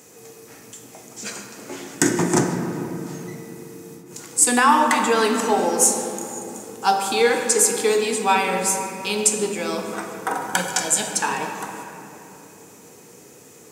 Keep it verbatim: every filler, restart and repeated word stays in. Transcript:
So now we'll be drilling holes up here to secure these wires into the drill with a zip tie.